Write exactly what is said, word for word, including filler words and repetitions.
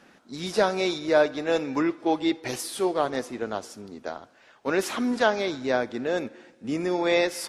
이 장의 이야기는 물고기 뱃속 안에서 일어났습니다. 오늘 삼 장의 이야기는 니느웨